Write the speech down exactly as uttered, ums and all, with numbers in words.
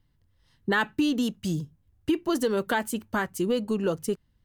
Na P D P, People's Democratic Party wey Goodluck take